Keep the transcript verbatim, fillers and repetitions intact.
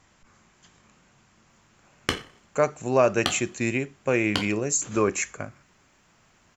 как влада четыре появилась дочка